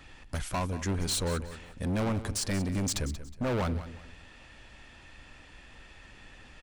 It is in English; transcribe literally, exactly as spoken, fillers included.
My father drew his sword, and no one could stand against him. No one.